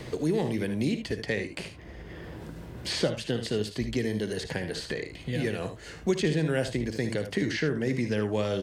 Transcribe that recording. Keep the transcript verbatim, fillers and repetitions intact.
we won't even need to take substances to get into this kind of state, yeah. you know, which is interesting to think of too. Sure, maybe there was